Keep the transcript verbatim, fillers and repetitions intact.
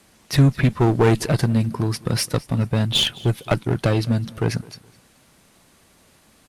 Two people wait at an enclosed bus stop on a bench with advertisement present.